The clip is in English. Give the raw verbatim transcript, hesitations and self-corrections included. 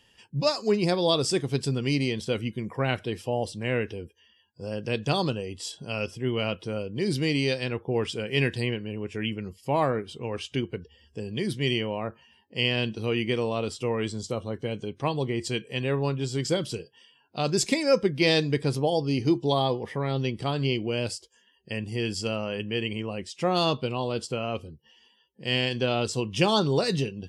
But when you have a lot of sycophants in the media and stuff, you can craft a false narrative that, that dominates uh, throughout uh, news media and, of course, uh, entertainment media, which are even far more stupid than the news media are. And so you get a lot of stories and stuff like that that promulgates it, and everyone just accepts it. Uh, this came up again because of all the hoopla surrounding Kanye West and his uh, admitting he likes Trump and all that stuff. And, and uh, so John Legend